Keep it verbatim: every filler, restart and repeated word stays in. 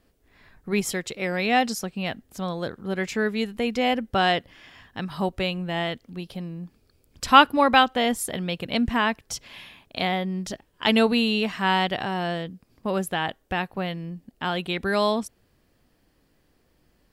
research area, just looking at some of the lit- literature review that they did. But I'm hoping that we can talk more about this and make an impact. And I know we had, uh, what was that, back when Allie Gabriel